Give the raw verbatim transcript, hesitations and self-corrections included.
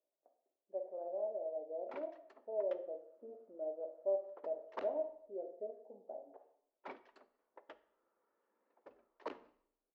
Declarada la guerra, fou el baptisme de foc per Prat i els seus companys.